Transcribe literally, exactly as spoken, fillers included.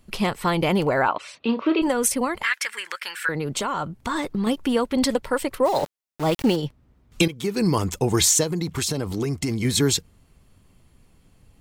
can't find anywhere else, including those who aren't actively looking for a new job, but might be open to the perfect role, like me. In a given month, over seventy percent of LinkedIn users